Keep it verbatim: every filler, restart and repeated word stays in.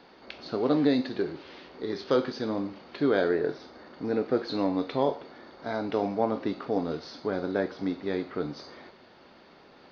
So what I'm going to do is focus in on two areas. I'm going to focus in on the top and on one of the corners where the legs meet the aprons.